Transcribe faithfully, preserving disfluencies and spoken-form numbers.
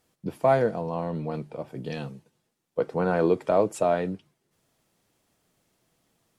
The fire alarm went off again, but when I looked outside,